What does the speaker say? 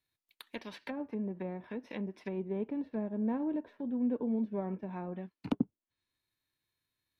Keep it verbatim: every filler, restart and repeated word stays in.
Het was koud in de berghut en de twee dekens waren nauwelijks voldoende om ons warm te houden.